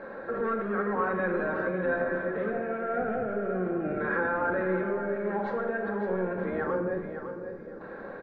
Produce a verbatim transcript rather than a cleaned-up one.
على الأفئدة إنها عليهم مؤصدة في عمد